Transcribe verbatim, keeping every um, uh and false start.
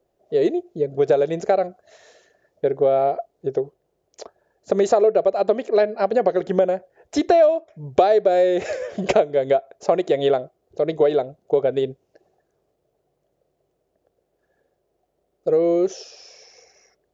Ya ini yang gue jalanin sekarang. Biar gue itu. Semisal lo dapat Atomic, line up-nya bakal gimana? Citeo, bye-bye. Enggak, enggak, enggak. Sonic yang hilang. Sonic gue hilang. Gue gantiin. Terus